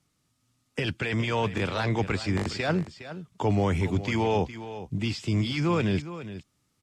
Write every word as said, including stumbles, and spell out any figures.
el premio de rango presidencial como ejecutivo distinguido en el